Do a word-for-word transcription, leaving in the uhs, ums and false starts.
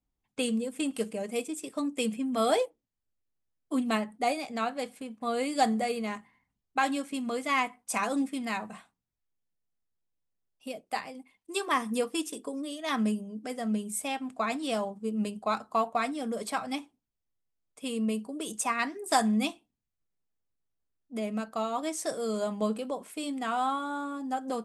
Tìm những phim kiểu kiểu thế chứ chị không tìm phim mới. Ui mà đấy lại nói về phim mới gần đây là bao nhiêu phim mới ra chả ưng phim nào cả. Hiện tại nhưng mà nhiều khi chị cũng nghĩ là mình bây giờ mình xem quá nhiều vì mình quá có quá nhiều lựa chọn ấy thì mình cũng bị chán dần ấy, để mà có cái sự một cái bộ phim nó nó đột